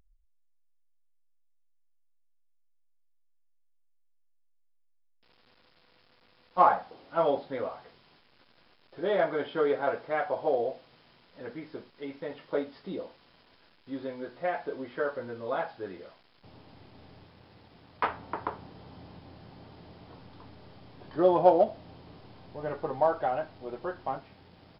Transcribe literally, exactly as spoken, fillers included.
Hi, I'm Old Sneelock. Today I'm going to show you how to tap a hole in a piece of eighth inch plate steel using the tap that we sharpened in the last video. To drill the hole, we're going to put a mark on it with a brick punch